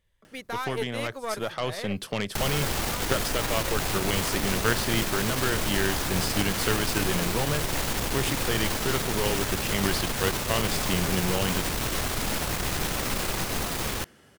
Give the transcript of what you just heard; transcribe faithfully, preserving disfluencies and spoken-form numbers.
Before being elected to the House in twenty twenty, Rep Stephoff worked for Wayne State University for a number of years in student services and enrollment, where she played a critical role with the Chamber's Detroit Promise team in enrolling